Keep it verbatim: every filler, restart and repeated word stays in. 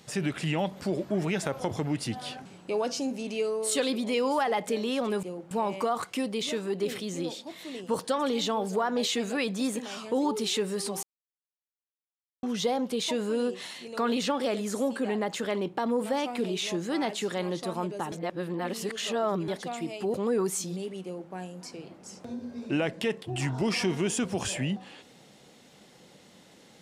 C'est de clientes pour ouvrir sa propre boutique. Sur les vidéos, à la télé, on ne voit encore que des cheveux défrisés. Pourtant, les gens voient mes cheveux et disent « Oh, tes cheveux sont si beaux, j'aime tes cheveux ». Quand les gens réaliseront que le naturel n'est pas mauvais, que les cheveux naturels ne te rendent pas bien, dire que tu es pauvre, eux aussi. La quête du beau cheveu se poursuit.